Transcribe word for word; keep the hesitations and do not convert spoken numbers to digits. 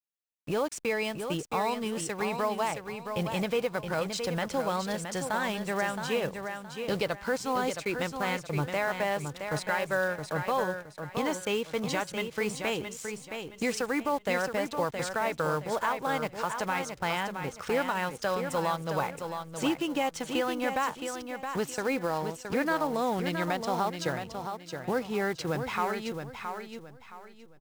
You'll experience You'll the experience all-new the Cerebral all Way, Cerebral an innovative approach, an innovative to, mental approach wellness to mental designed, wellness around, designed you. around you. You'll get a personalized get a treatment personalized plan from a therapist, from a prescriber, prescriber, or both, or both in a safe and judgment-free space. space. Your Cerebral Your therapist cerebral or prescriber will outline a customized plan with clear milestones along the way, so you can get to feeling your best. With Cerebral, you're not alone in your mental health journey. We're here to empower you.